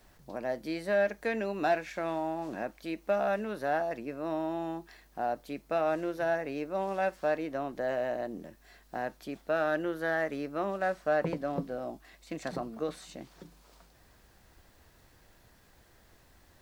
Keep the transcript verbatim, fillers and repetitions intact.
Voilà dix heures que nous marchons, à petits pas nous arrivons, à petits pas nous arrivons la Faridondane, à petits pas nous arrivons la Faridondane. C'est une chanson de gosse.